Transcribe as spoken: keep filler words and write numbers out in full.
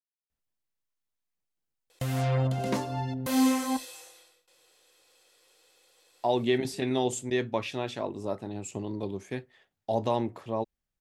Al gemi senin olsun diye başına çaldı zaten en sonunda Luffy. Adam kral